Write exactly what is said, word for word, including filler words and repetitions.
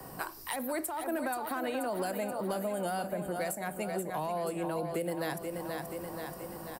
If we're talking if we're about kind of, you know, leveling, leveling up and progressing, I think we've all, you know, been in that, been in that, been in that, been in that.